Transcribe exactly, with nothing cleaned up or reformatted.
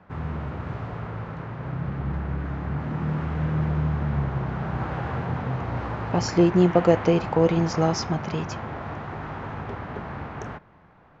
Последний богатырь, корень зла смотреть.